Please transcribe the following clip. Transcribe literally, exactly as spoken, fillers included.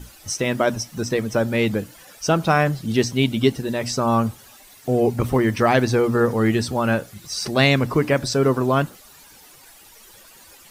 stand by the, the statements I've made, but sometimes you just need to get to the next song or before your drive is over, or you just want to slam a quick episode over lunch.